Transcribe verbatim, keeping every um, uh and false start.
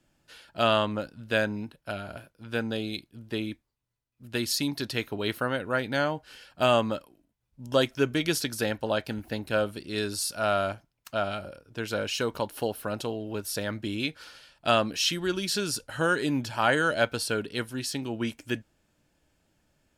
um, then uh, then they they they seem to take away from it right now. Um, like the biggest example I can think of is uh, uh, there's a show called Full Frontal with Sam B. Um, she releases her entire episode every single week the